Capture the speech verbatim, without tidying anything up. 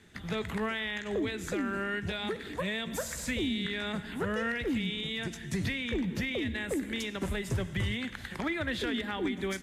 The Grand Wizard, M C, Ricky, D D, and that's me in the place to be. And we're gonna show you how we do it.